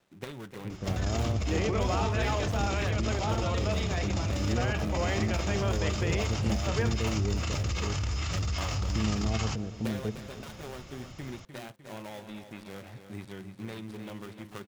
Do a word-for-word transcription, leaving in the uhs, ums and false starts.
they were doing. यही प्रभाव है होता है मतलब मैं प्रोवाइड करते ही बस देखते ही तबीयत too many stats on all these. These are these are names and numbers you've heard